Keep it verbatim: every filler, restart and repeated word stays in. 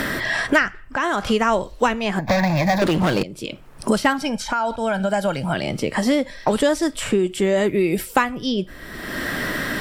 那刚刚有提到外面很多人也在做灵魂连接，我相信超多人都在做灵魂连接，可是我觉得是取决于翻译。